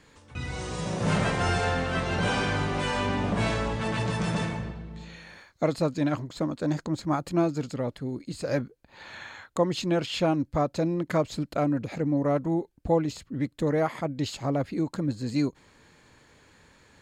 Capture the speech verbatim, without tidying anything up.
أرسل زيناكم كسمعتنيكم سمعتنا زرزراتو يسعب كوميشنر شان باتن كاب سلطانو دحر مورادو بوليس فيكتوريا حدش حلافيو كمززيو